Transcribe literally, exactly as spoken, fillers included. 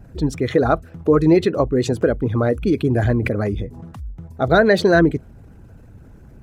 के खिलाफ coordinated operations पर अपनी हमायत की यकीन दहानी करवाई है। अफगान नेशनल आर्मी की